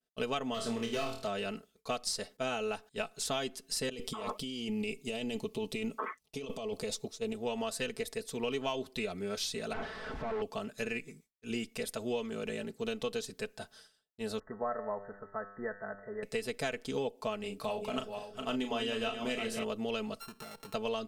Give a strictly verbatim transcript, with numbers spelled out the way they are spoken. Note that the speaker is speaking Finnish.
Oli varmaan semmoinen jahtaajan katse päällä ja sait selkiä kiinni ja ennen kuin tultiin kilpailukeskukseen, niin huomaa selkeästi, että sulla oli vauhtia myös siellä pallukan liikkeestä huomioiden ja niin kuten totesit, että niin sanotusti varvauksessa sait tietää, että hei, ettei se kärki olekaan niin kaukana. Anni-Maija ja Merja sanovat molemmat, että tavallaan